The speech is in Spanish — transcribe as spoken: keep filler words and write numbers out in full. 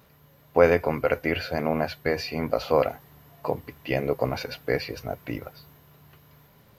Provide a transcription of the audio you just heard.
Puede convertirse en una especie invasora, compitiendo con las especies nativas.